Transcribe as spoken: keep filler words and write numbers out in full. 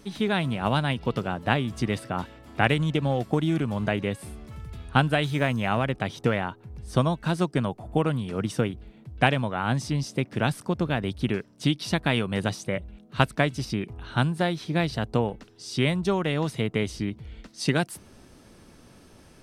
被害に遭わないことが第一ですが、誰にでも起こりうる問題です。犯罪被害に遭われた人やその家族の心に寄り添い、誰もが安心して暮らすことができる地域社会を目指して、廿日市市犯罪被害者等支援条例を制定し、しがつ